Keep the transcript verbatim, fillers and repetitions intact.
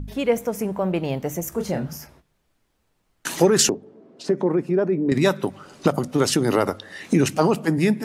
corregir estos inconvenientes. Escuchemos. Por eso se corregirá de inmediato la facturación errada y los pagos pendientes